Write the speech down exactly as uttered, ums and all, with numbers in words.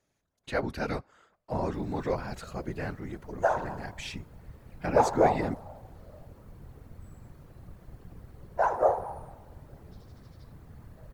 کبوترها آروم و راحت خوابیدن روی پروفیل نبشی. هر از گاهی هم